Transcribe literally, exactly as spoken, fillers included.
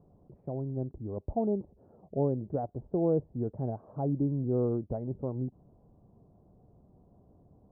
showing them to your opponents, or in Draft-osaurus, you're kind of hiding your dinosaur meat